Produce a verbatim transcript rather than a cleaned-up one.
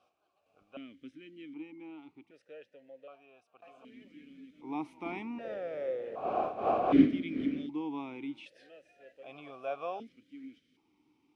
Да, в последнее время хочу сказать, что в Молдавии спортивное Last time, Moldova reached a new level.